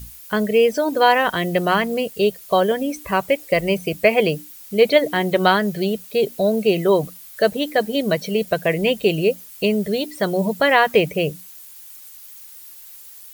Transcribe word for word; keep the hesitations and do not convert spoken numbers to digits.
अंग्रेजों द्वारा अंडमान में एक कॉलोनी स्थापित करने से पहले लिटिल अंडमान द्वीप के ओंगे लोग कभी कभी मछली पकड़ने के लिए इन द्वीप समूह पर आते थे।